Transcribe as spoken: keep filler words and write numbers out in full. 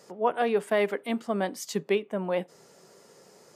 What are your favourite implements to beat them with?